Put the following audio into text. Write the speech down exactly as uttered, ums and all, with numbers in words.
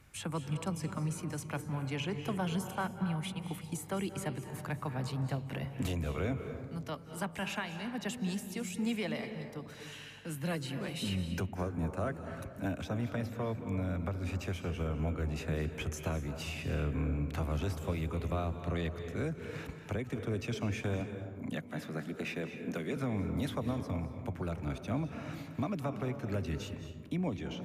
Przewodniczący Komisji do Spraw Młodzieży Towarzystwa Miłośników Historii i Zabytków Krakowa. Dzień dobry. Dzień dobry. No to zapraszajmy, chociaż miejsc już niewiele, jak mi tu zdradziłeś. Dokładnie tak. Szanowni Państwo, bardzo się cieszę, że mogę dzisiaj przedstawić Towarzystwo i jego dwa projekty. Projekty, które cieszą się, jak Państwo za chwilkę się dowiedzą, niesłabnącą popularnością. Mamy dwa projekty dla dzieci i młodzieży.